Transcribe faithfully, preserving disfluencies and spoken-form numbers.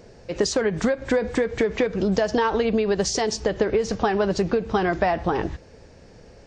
The sort of drip, drip, drip, drip, drip does not leave me with a sense that there is a plan, whether it's a good plan or a bad plan.